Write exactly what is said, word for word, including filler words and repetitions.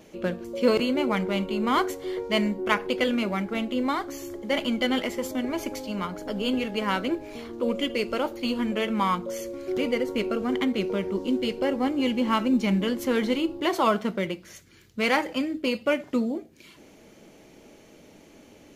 पर थ्योरी में one twenty marks, then practical में one twenty marks, then internal assessment में sixty marks. Again you'll be having total paper of three hundred marks. There is paper one and paper two. In paper one you'll be having general surgery plus orthopedics, whereas in paper two